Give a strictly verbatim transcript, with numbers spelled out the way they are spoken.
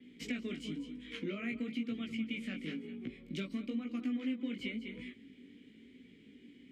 চেষ্টা করছি, লড়াই করছি তোমার স্মৃতির সাথে। যখন তোমার কথা মনে পড়ছে